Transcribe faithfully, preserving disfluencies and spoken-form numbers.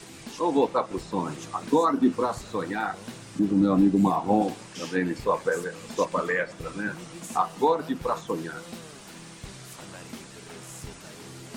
Vamos voltar para os sonhos. Acorde para sonhar, diz o meu amigo Marrom, também em sua palestra, sua palestra, né? Acorde para sonhar.